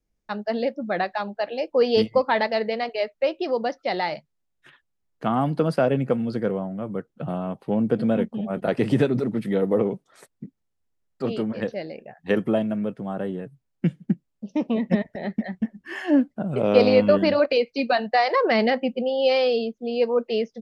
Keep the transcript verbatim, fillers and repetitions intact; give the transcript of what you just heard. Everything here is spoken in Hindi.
काम कर ले, तू बड़ा काम कर ले, कोई एक को खड़ा कर देना गैस पे कि वो बस चलाए। काम तो मैं सारे निकम्मों से करवाऊंगा, बट हाँ फोन पे तो मैं रखूंगा ताकि किधर उधर कुछ गड़बड़ हो तो तुम्हें चलेगा, हेल्पलाइन नंबर तुम्हारा ही है। इसके लिए तो फिर वो टेस्टी बनता है ना, मेहनत इतनी है इसलिए वो टेस्ट